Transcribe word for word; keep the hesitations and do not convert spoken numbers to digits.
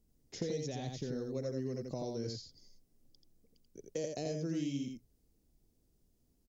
transaction or whatever you want to call this, every